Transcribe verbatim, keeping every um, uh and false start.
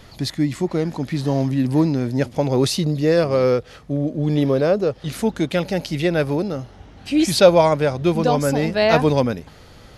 Parce qu'il faut quand même qu'on puisse dans Vaune venir prendre aussi une bière euh, ou, ou une limonade. Il faut que quelqu'un qui vienne à Vaune puisse, puisse avoir un verre de Vaune romanée à Vaune romanée.